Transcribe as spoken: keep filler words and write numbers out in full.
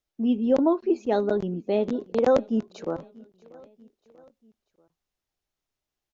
L'idioma oficial de l'imperi era el quítxua.